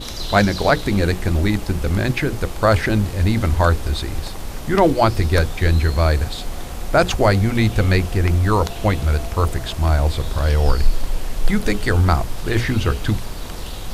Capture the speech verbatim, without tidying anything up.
By neglecting it, it can lead to dementia, depression, and even heart disease. You don't want to get gingivitis. That's why you need to make getting your appointment at Perfect Smiles a priority. If you think your mouth issues are too